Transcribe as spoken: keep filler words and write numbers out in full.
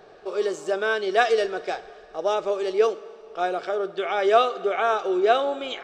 إلى الزمان لا إلى المكان، أضافه إلى اليوم، قال خير الدعاء دعاء يوم